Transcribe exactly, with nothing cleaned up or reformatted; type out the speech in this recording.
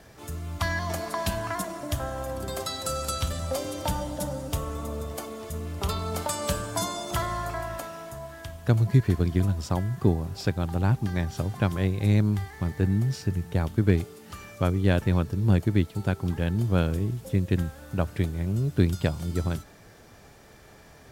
Cảm ơn quý vị vẫn giữ làn sóng của Sài Gòn Đà Lạt một nghìn sáu trăm A M. Hoàng Tính xin được chào quý vị. Và bây giờ thì Hoàng Tính mời quý vị chúng ta cùng đến với chương trình đọc truyện ngắn tuyển chọn do Hoàng